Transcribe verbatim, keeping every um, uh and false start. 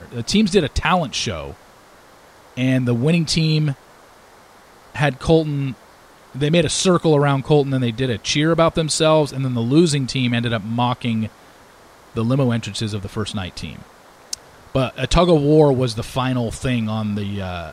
The teams did a talent show, and the winning team had Colton. They made a circle around Colton, and they did a cheer about themselves, and then the losing team ended up mocking the limo entrances of the first night team. But a tug of war was the final thing on the uh,